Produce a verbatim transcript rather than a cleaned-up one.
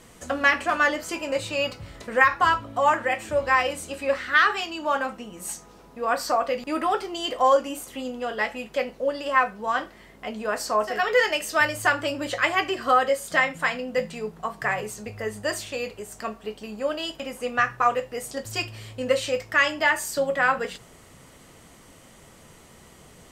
A matte Rama lipstick in the shade Wrap Up or Retro, guys. If you have any one of these, you are sorted. You don't need all these three in your life. You can only have one and you are sorted. So coming to the next one is something which I had the hardest time finding the dupe of, guys, because this shade is completely unique. It is the MAC Powder Kiss lipstick in the shade Kinda Soda, which